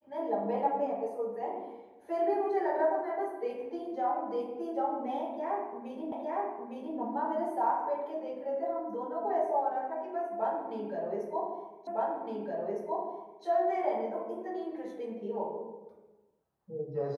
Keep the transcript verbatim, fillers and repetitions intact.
इतने लंबे लंबे एपिसोड्स हैं, फिर भी मुझे लग रहा था मैं बस देखती जाऊं देखती जाऊं। मैं क्या मेरी क्या मेरी मम्मा मेरे साथ बैठ के देख रहे थे, हम दोनों को ऐसा हो रहा था कि बस बंद नहीं करो इसको, बंद नहीं करो इसको, चलते रहने दो। इतनी इंटरेस्टिंग थी वो। जैसे